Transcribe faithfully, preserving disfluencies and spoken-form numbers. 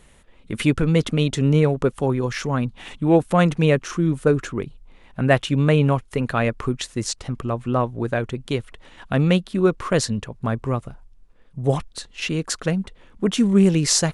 If you permit me to kneel before your shrine, you will find me a true votary, and that you may not think I approach this temple of love without a gift, I make you a present of my brother." "What?" she exclaimed. "Would you really sacrifice